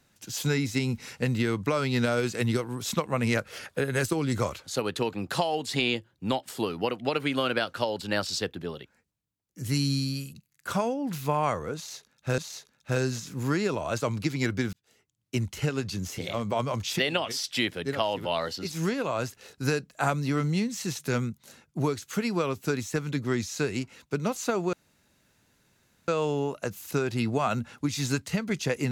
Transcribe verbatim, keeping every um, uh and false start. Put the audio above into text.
sneezing and you're blowing your nose and you've got snot running out, and that's all you got. So we're talking colds here, not flu. What, what have we learned about colds and our susceptibility? The cold virus has has realised, I'm giving it a bit of intelligence here. Yeah. I'm, I'm, I'm They're not it. stupid, They're cold not stupid. viruses. It's realised that um, your immune system works pretty well at thirty-seven degrees C, but not so well at thirty-one, which is the temperature in